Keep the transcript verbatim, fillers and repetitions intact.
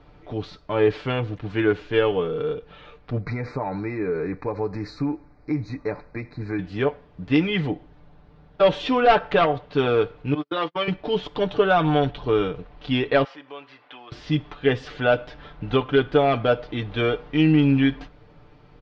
course en F un, vous pouvez le faire euh, pour bien farmer euh, et pour avoir des sauts et du R P qui veut dire des niveaux. Alors sur la carte, euh, nous avons une course contre la montre euh, qui est R C Bandito, six press flat, donc le temps à battre est de une minute